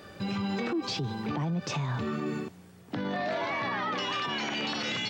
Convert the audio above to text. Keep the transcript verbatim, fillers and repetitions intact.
Poochie by Mattel.